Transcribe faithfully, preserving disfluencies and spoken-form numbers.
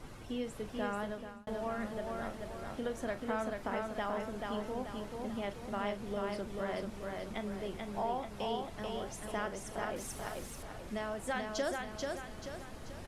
He is the God of war and of love. He looks at a crowd of five thousand people, and he had five loaves of bread, and they all ate and were satisfied. Now it's not just just just